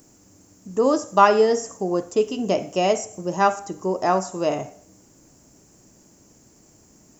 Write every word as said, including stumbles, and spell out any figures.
those buyers who were taking that gas will have to go elsewhere